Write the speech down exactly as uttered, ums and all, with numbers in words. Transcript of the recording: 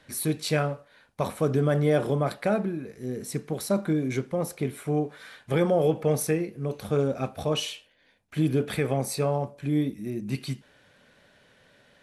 Elle se tient parfois de manière remarquable. Euh, C'est pour ça que je pense qu'il faut vraiment repenser notre euh, approche, plus de prévention, plus euh, d'équité.